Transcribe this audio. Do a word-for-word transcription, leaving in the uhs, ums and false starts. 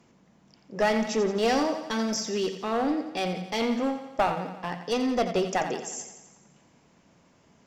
Ganchu-Neil, Ang Swee-Aun, and Andrew Phang are in the database.